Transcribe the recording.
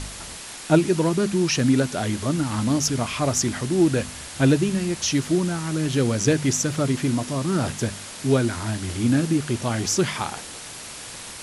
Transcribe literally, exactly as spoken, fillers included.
الإضرابات شملت أيضا عناصر حرس الحدود الذين يكشفون على جوازات السفر في المطارات والعاملين بقطاع الصحة.